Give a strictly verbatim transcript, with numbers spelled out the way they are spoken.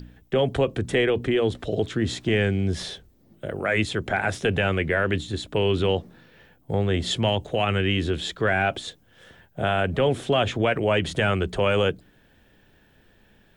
Don't put potato peels, poultry skins, uh, rice or pasta down the garbage disposal. Only small quantities of scraps. Uh, don't flush wet wipes down the toilet.